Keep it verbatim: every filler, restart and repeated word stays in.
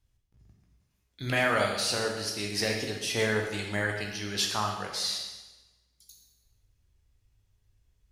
Marrow served as the executive chair of the American Jewish Congress.